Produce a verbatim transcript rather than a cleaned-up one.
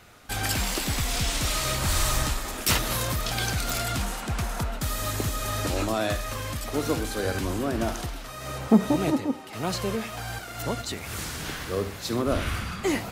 お前こそこそやるのうまいな。褒めてる、けなしてる、どっち？どっちもだ。